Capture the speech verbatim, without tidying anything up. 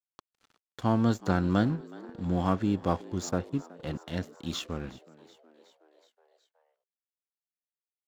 Thomas Dunman, Mohavi Bapu Sahib, and S. Ishwaran.